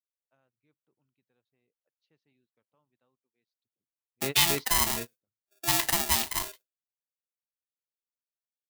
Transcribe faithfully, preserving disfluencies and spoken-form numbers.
Gift उनकी तरफ से अच्छे से यूज करता हूँ विदाउट वेस्ट वेस्ट वेस्ट नहीं देता।